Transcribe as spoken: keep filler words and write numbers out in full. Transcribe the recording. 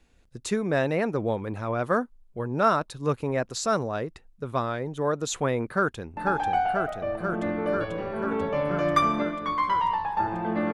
The two men and the woman, however, were not looking at the sunlight, the vines, or the swaying curtain. Curtain, curtain, curtain, curtain, curtain, curtain, curtain, curtain, curtain.